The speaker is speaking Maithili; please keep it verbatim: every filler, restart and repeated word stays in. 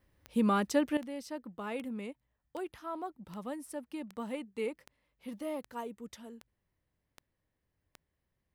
हिमाचल प्रदेशक बाढ़िमे ओहि ठामक भवनसभकेँ बहैत देखि हृदय काँपि उठल।